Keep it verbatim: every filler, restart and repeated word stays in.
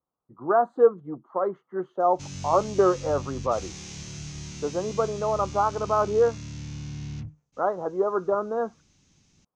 Aggressive, you priced yourself under everybody. Does anybody know what I'm talking about here? Right? Have you ever done this?